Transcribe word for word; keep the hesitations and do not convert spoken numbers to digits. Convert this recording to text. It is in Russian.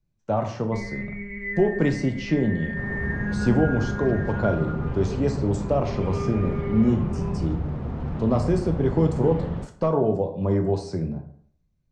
старшего сына. По пресечении всего мужского поколения, то есть если у старшего сына нет детей, то наследство переходит в род второго моего сына.